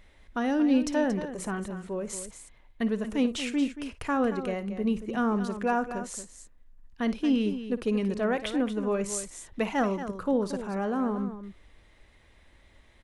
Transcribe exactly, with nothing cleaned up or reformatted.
I only turned at the sound of a voice, and with a faint shriek cowered again beneath the arms of Glaucus. And he, looking in the direction of the voice, beheld the cause of her alarm.